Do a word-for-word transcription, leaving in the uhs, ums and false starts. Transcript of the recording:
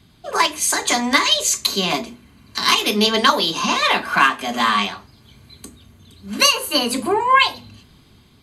Like such a nice kid. I didn't even know he had a crocodile. This is great!